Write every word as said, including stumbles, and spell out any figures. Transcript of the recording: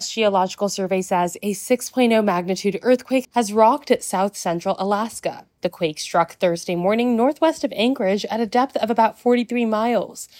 Geological Survey says a six point oh magnitude earthquake has rocked south-central Alaska. The quake struck Thursday morning northwest of Anchorage at a depth of about forty-three miles.